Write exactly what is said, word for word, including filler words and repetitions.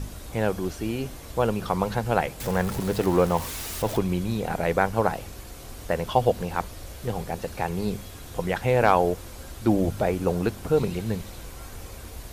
ให้เราดูซิว่าเรามีความมั่งคั่งเท่าไหร่ตรงนั้นคุณก็จะรู้แล้วเนาะว่าคุณมีหนี้อะไรบ้างเท่าไหร่แต่ในข้อหกนี่ครับเรื่องของการจัดการหนี้ผมอยากให้เราดูไปลงลึกเพิ่มอีกนิดนึง